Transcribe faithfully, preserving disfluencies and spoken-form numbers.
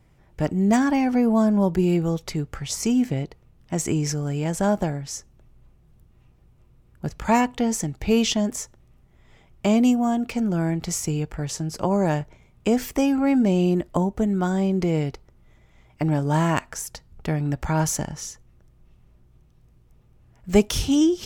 but not everyone will be able to perceive it as easily as others. With practice and patience, anyone can learn to see a person's aura if they remain open-minded and relaxed during the process. The key